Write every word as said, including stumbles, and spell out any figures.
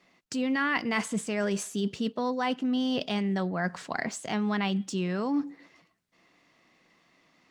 do not necessarily see people like me in the workforce. And when I do,